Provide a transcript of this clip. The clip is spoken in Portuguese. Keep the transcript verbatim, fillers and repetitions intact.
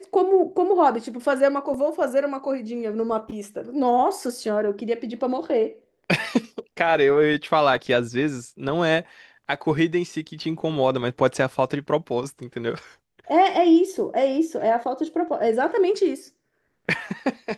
como, como hobby, tipo, fazer uma, co- vou fazer uma corridinha numa pista. Nossa senhora, eu queria pedir pra morrer. Cara, eu ia te falar que às vezes não é a corrida em si que te incomoda, mas pode ser a falta de propósito, entendeu? É, é isso, é isso, é a falta de propósito. É exatamente isso.